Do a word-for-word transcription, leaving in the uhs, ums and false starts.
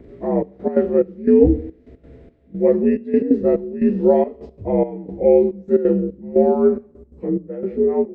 uh, private view, what we did is that we brought um, all the more conventional